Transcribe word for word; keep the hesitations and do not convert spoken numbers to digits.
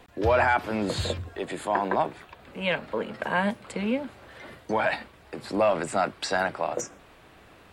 What happens if you fall in love? You don't believe that, do you? What? It's love, it's not Santa Claus.